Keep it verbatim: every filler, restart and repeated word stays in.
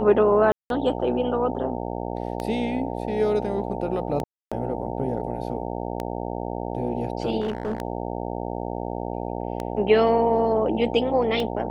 Pero al menos ya estáis viendo otra. Sí, sí, ahora tengo que juntar la plata. Me lo compro ya, con eso debería estar. Sí, pues. Yo, yo tengo un iPad.